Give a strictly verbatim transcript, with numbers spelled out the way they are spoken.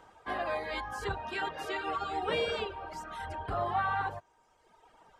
It took you two weeks to go off.